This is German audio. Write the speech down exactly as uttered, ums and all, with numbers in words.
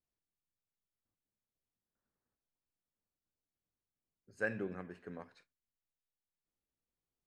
Sendung habe ich gemacht.